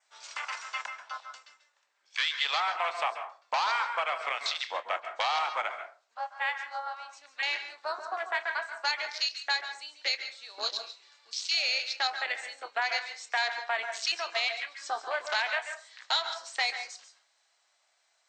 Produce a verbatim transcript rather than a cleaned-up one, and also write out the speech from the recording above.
Vem de lá, nossa Bárbara Francine. Boa tarde, Bárbara. Boa tarde, novamente, Humberto. Vamos começar com as nossas vagas de estágios e empregos de hoje. O C I E está oferecendo vagas de estágio para ensino médio, são duas vagas, ambos os sexos